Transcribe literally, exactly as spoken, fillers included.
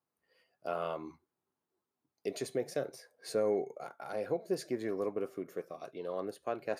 Um, it just makes sense. So I hope this gives you a little bit of food for thought. You know, on this podcast,